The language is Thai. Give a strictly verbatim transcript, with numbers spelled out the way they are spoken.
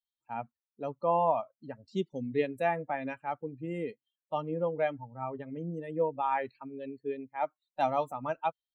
ครับแล้วก็อย่างที่ผมเรียนแจ้งไปนะครับคุณพี่ตอนนี้โรงแรมของเรายังไม่มีนโยบายทำเงินคืนครับแต่เราสามารถอัป